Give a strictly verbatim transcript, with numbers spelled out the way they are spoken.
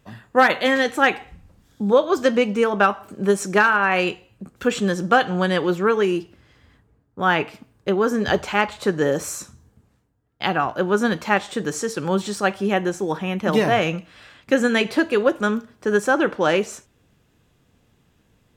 Right. And it's like, what was the big deal about this guy pushing this button when it was really, like, it wasn't attached to this at all. It wasn't attached to the system. It was just like he had this little handheld yeah. thing. Because then they took it with them to this other place.